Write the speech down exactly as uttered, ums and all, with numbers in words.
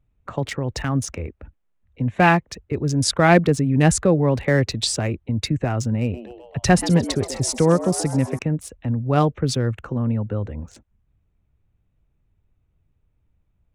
cultural townscape. In fact, it was inscribed as a UNESCO World Heritage Site in two thousand eight, a testament to its historical significance and well-preserved colonial buildings.